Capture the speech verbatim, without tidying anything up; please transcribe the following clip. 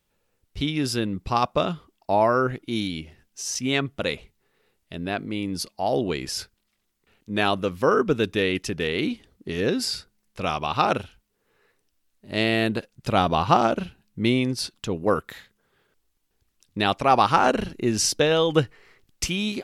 P is in Papa, R E, siempre, and that means always. Now, the verb of the day today is trabajar, and trabajar means to work. Now, trabajar is spelled T